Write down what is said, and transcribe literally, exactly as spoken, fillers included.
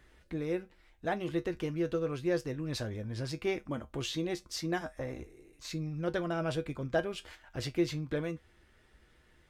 leer la newsletter que envío todos los días de lunes a viernes. Así que, bueno, pues sin, sin, eh, sin no tengo nada más que contaros, así que simplemente